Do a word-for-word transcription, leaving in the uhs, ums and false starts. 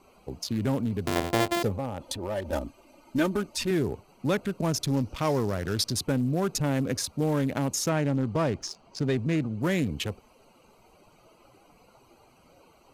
so you don't need to be a savant to ride them. Number two, Lectric wants to empower riders to spend more time exploring outside on their bikes, so they've made range a